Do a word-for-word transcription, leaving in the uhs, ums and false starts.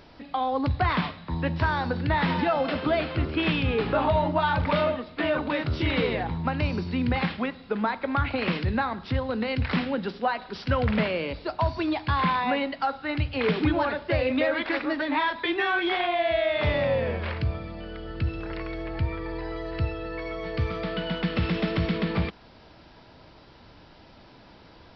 All about the time is now, yo, the place is here. The whole wide world is filled with cheer. My name is Z-Mac with the mic in my hand, and I'm chillin' and coolin' just like a snowman. So open your eyes, lend us an ear. We, we wanna, wanna say Merry Christmas and Happy New Year.